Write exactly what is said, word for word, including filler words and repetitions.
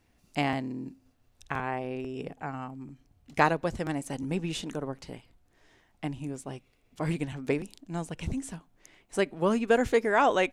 And I um, got up with him and I said, maybe you shouldn't go to work today. And he was like, are you going to have a baby? And I was like, I think so. He's like, well, you better figure out, like,